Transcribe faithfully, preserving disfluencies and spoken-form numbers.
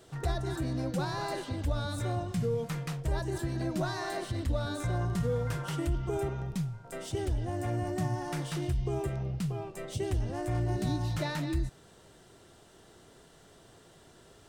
That is really why she wants to do. That is really why she wants to do. She boop, she la la la la, she boop, she la la la la. Each time you